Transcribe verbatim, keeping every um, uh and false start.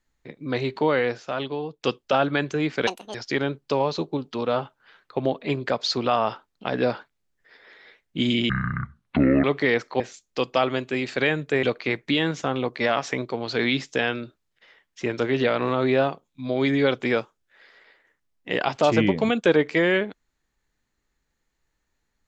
Eh, México es algo totalmente diferente. Ellos tienen toda su cultura como encapsulada allá. Y lo que es, co- es totalmente diferente, lo que piensan, lo que hacen, cómo se visten. Siento que llevan una vida muy divertida. Eh, hasta hace Sí, poco me enteré que